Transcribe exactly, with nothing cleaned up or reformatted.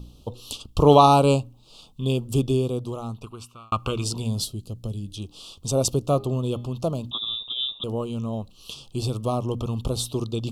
provare né vedere durante questa Paris Games Week a Parigi. Mi sarei aspettato uno degli appuntamenti, che vogliono riservarlo per un press tour dedicato